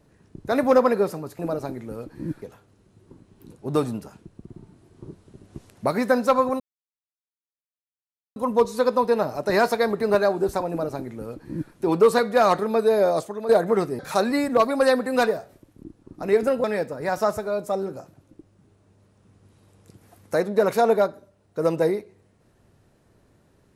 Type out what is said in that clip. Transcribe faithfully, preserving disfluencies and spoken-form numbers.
त्यांनी पूर्णपणे गैरसमज की मला सांगितलं केला उद्धवजींचा. बाकी त्यांचा बघून कोण पोहोचू शकत नव्हते ना. आता ह्या सगळ्या मिटिंग झाल्या, उद्धव साहेबांनी मला सांगितलं ते उद्धव साहेब ज्या हॉटेलमध्ये हॉस्पिटलमध्ये ॲडमिट होते, खाली लॉबीमध्ये मिटिंग झाल्या आणि एक जण कोणी यायचा, हे असं असं चाललं का ताई? तुमच्या लक्षात आलं का कदमताई?